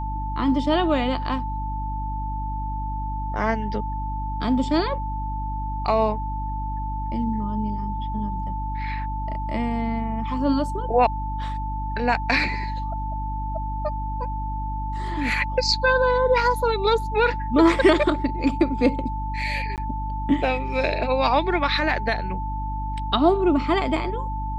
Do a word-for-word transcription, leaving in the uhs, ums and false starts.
عنده شنب ولا لأ؟ عنده. عنده شنب؟ اه. ايه المغني اللي عنده شنب ده؟ أه حسن الأسمر؟ و... لا. اشمعنى يعني حسن الاسمر؟ ما أعرف. طب هو عمره ما حلق دقنه. عمره ما حلق دقنه؟